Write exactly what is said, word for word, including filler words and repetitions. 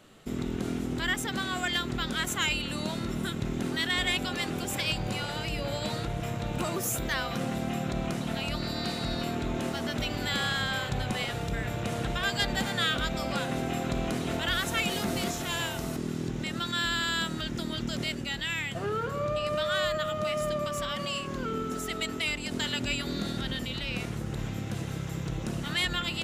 Para sa mga walang pang-asylum, nare-recommend ko sa inyo yung Ghost Town ngayong patating na November. Napakaganda na, nakakatuwa. Parang asylum din siya. May mga multo-multo din, ganun. Yung iba nga nakapwesto pa sa ano eh, sa sementeryo talaga yung ano nila eh. Mamaya makikita